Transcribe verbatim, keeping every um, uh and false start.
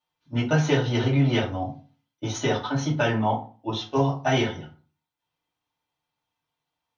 N'est pas servi régulièrement et sert principalement au sport aérien.